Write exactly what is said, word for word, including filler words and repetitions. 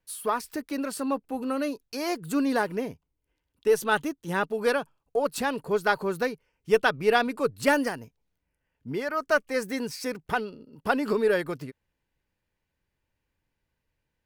स्वास्थ्य केन्द्रसम्म पुग्न नै एक जुनी लाग्ने, त्यसमाथि त्यहाँ पुगेर ओछ्यान खोज्दा खोज्दै यता बिरामीको ज्यान जाने। मेरो त त्यस दिन शिर फनफनी घुमिरहेको थियो।